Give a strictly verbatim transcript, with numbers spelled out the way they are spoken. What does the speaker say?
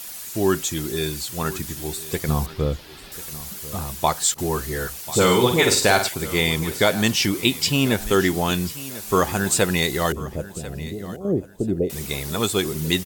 forward to is one or two people sticking off the uh, box score here. So looking at the stats for the game, we've got Minshew eighteen of thirty-one for one hundred seventy-eight yards in the game. That was like mid